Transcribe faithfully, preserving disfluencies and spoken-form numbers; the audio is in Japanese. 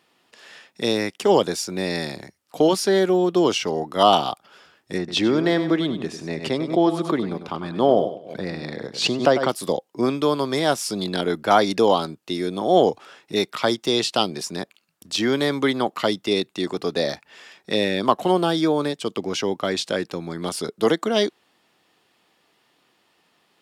えー今日はですね、厚生労働省が、えーじゅうねんぶりにですね、健康づくりのための、えー身体活動、運動の目安になるガイド案っていうのを、えー改定したんですね。じゅうねんぶりの改定っていうことで、えーまあ、この内容をね、ちょっとご紹介したいと思います。どれくらい